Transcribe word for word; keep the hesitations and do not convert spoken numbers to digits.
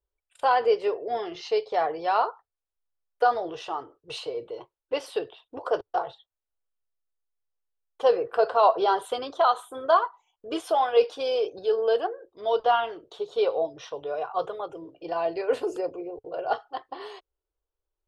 Sadece un, şeker, yağdan oluşan bir şeydi. Ve süt. Bu kadar. Tabii kakao. Yani seninki aslında bir sonraki yılların modern keki olmuş oluyor. Ya adım adım ilerliyoruz ya bu yıllara.